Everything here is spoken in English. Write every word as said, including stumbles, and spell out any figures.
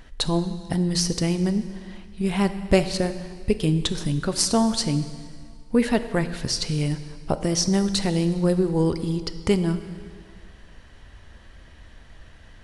Tom and Mister Damon, you had better begin to think of starting. We've had breakfast here, but there's no telling where we will eat dinner.